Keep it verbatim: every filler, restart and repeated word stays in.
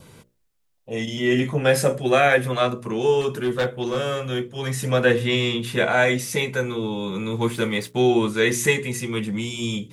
E ele começa a pular de um lado pro outro e vai pulando e pula em cima da gente, aí senta no, no rosto da minha esposa, aí senta em cima de mim.